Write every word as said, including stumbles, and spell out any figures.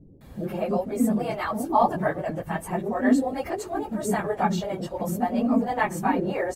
U K will recently announced all Department of Defense headquarters will make a twenty percent reduction in total spending over the next five years.